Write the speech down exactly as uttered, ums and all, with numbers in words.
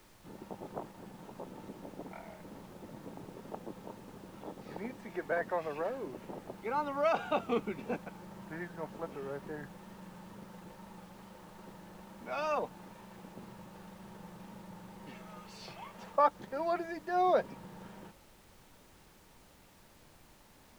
He needs to get back on the road. Get on the road! Dude, he's gonna flip it right there. No! Fuck, dude, what is he doing?